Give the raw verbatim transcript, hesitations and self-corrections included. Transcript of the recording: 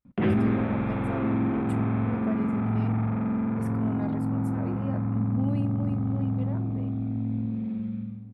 Estoy como pensando mucho. Me parece que es como una responsabilidad muy, muy, muy grande.